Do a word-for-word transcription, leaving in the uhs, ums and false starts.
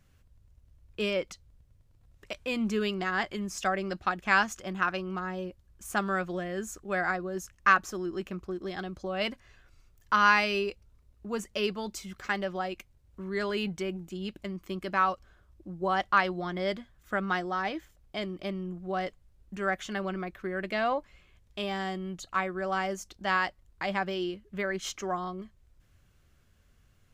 it, in doing that, in starting the podcast and having my summer of Liz, where I was absolutely completely unemployed, I was able to kind of like really dig deep and think about what I wanted from my life and, and what direction I wanted my career to go. And I realized that I have a very strong